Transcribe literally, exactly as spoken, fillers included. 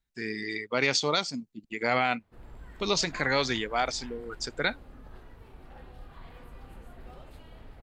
durante varias horas en que llegaban pues los encargados de llevárselo, etcétera.